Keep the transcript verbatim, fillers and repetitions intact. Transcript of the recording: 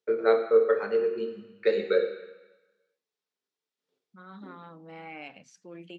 आप पढ़ाने लगी हैं कहीं पर? हाँ, हाँ, मैं स्कूल टी